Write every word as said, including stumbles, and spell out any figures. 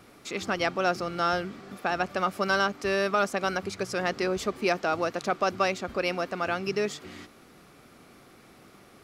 És nagyjából azonnal felvettem a fonalat. Valószínűleg annak is köszönhető, hogy sok fiatal volt a csapatban, és akkor én voltam a rangidős.